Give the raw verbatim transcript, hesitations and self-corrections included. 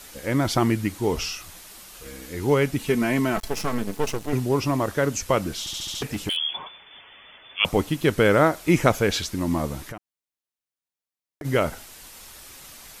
ένας αμυντικός. Εγώ έτυχε να είμαι αυτός ο αμυντικός ο οποίος μπορούσε να μαρκάρει τους πάντες. Έτυχε. Από εκεί και πέρα είχα θέση στην ομάδα.